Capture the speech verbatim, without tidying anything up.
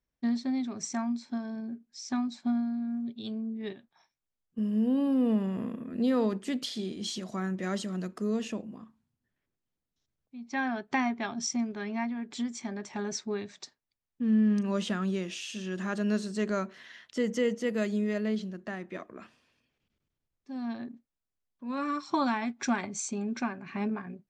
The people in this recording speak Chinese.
其实是那种乡村乡村音乐。嗯，你有具体喜欢比较喜欢的歌手吗？比较有代表性的，应该就是之前的 Taylor Swift。嗯，我想也是，他真的是这个这这这个音乐类型的代表了。对，不过他后来转型转的还蛮